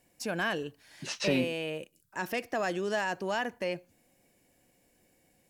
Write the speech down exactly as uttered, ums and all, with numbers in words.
sí. eh, afecta o ayuda a tu arte.